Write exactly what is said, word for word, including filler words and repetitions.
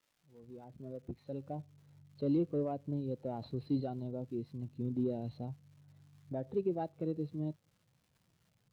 वो भी आठ मेगापिक्सल का। चलिए कोई बात नहीं, ये तो आसूस ही जानेगा कि इसने क्यों दिया ऐसा। बैटरी की बात करें तो इसमें